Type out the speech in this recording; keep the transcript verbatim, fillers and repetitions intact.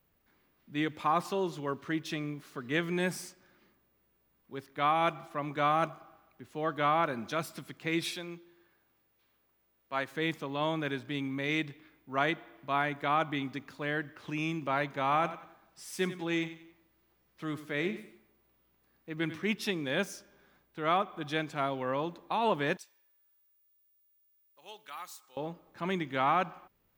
The apostles were preaching forgiveness with God, from God, before God, and justification by faith alone that is being made right by God, being declared clean by God simply through faith. They've been preaching this throughout the Gentile world, all of it, the whole gospel, coming to God